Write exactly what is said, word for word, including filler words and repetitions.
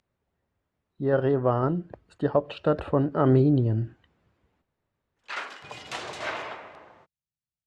Jerewan ist die Hauptstadt von Armenien.